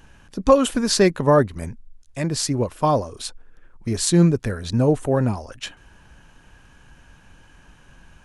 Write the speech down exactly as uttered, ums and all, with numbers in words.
Suppose for the sake of argument, and to see what follows, we assume that there is no foreknowledge.